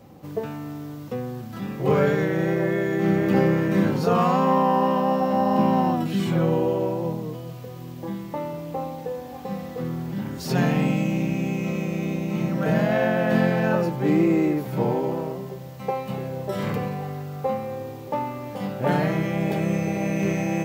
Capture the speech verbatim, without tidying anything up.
Waves on shore, same as before.